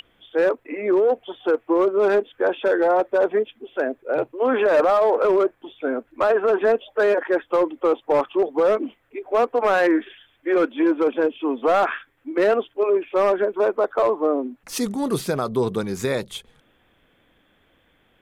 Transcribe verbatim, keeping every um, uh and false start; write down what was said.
cento e outros setores a gente quer chegar até vinte por cento. É, no geral é oito por cento. Mas a gente tem a questão do transporte urbano, e quanto mais biodiesel a gente usar, menos poluição a gente vai estar causando. Segundo o senador Donizete,